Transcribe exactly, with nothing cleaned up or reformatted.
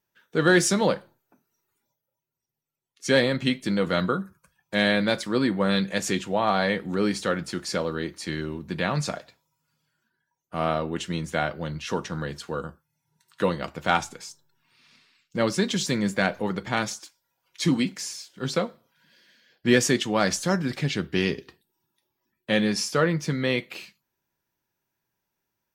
They're very similar. C I M peaked in November, and that's really when S H Y really started to accelerate to the downside, uh, which means that when short-term rates were going up the fastest. Now, what's interesting is that over the past two weeks or so, the S H Y started to catch a bid and is starting to make